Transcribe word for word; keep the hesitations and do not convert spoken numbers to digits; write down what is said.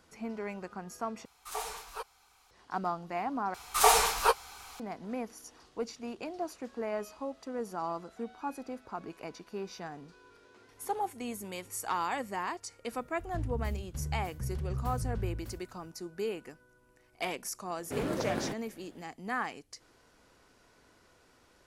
hindering the consumption. Among them are myths, which the industry players hope to resolve through positive public education. Some of these myths are that if a pregnant woman eats eggs, it will cause her baby to become too big. Eggs cause indigestion if eaten at night.